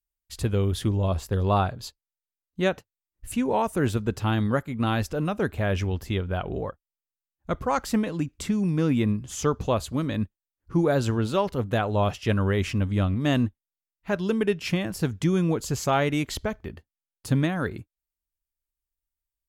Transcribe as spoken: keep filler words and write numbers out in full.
to those who lost their lives. Yet, few authors of the time recognized another casualty of that war. Approximately two million surplus women who, as a result of that lost generation of young men, had limited chance of doing what society expected, to marry.